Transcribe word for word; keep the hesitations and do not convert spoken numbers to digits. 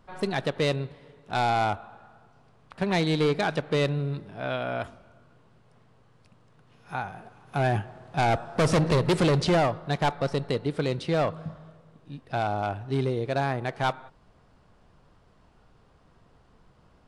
ซึ่งอาจจะเป็นข้างในรีเลย์ก็อาจจะเป็นอะไรpercentage differential นะครับ percentage differential relay ก็ได้นะครับ